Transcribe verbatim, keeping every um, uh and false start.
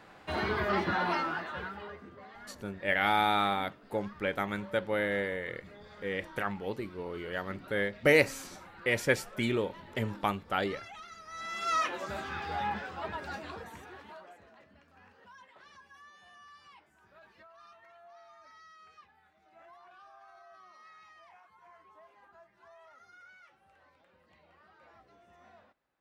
Era completamente, pues, eh, estrambótico. Y obviamente ves ese estilo en pantalla.